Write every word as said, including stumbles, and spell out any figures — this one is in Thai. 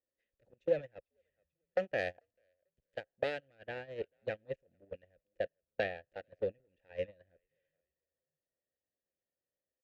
แต่คุณเชื่อไหมครับตั้งแต่จากบ้านมาได้ยังไม่สมบูรณ์นะครับแต่แต่จากในโซนที่ผมใช้เนี่ยนะครับ